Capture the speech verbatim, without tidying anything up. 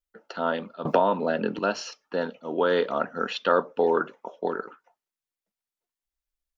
time, a bomb landed less than away on her starboard quarter.